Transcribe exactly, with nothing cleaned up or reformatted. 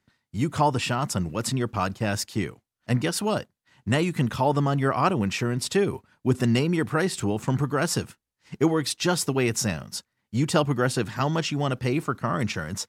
You call the shots on what's in your podcast queue. And guess what? Now you can call them on your auto insurance too with the Name Your Price tool from Progressive. It works just the way it sounds. You tell Progressive how much you want to pay for car insurance,